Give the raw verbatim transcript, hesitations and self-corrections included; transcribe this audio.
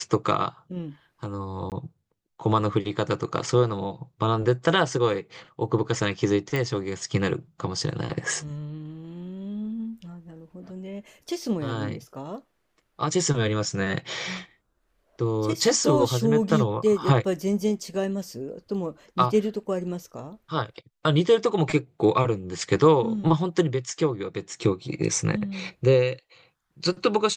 とか、うん。あの、駒の振り方とか、そういうのも学んでったら、すごい奥深さに気づいて、将棋が好きになるかもしれないでうーす。ん。あ、なるほどね。チェスもやるんはい。ですか？あ、チェスもやりますね。あ、チと、チェェスとスを始め将たのは、棋ってやっはい。ぱり全然違います？とも似あ、てるとこありますか？はい。あ、似てるとこも結構あるんですけど、まあうん。本当に別競技は別競技ですね。うん。で、ずっと僕は